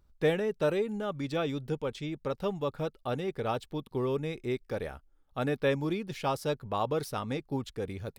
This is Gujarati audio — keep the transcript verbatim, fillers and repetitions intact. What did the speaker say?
તેણે તરૈનના બીજા યુદ્ધ પછી પ્રથમ વખત અનેક રાજપૂત કુળોને એક કર્યા અને તૈમુરીદ શાસક બાબર સામે કૂચ કરી હતી.